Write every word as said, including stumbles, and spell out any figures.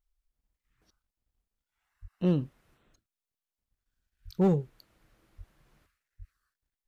うん。おう。